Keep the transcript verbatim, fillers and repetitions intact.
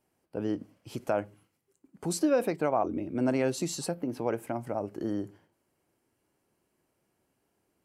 där vi hittar positiva effekter av Almi. Men när det gäller sysselsättning så var det framförallt i